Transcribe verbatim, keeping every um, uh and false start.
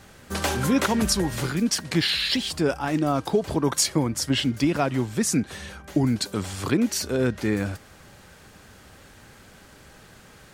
Willkommen zu Vrindt Geschichte, einer Koproduktion zwischen D-Radio Wissen und Vrindt, äh, der